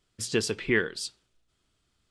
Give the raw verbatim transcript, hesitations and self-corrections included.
disappears.